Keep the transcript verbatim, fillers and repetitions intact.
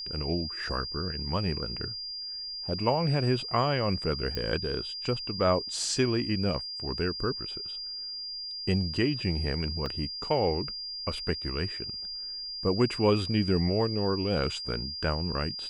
an old sharper and moneylender, had long had his eye on Featherhead as just about silly enough for their purposes, engaging him in what he called a speculation, but which was neither more nor less than downright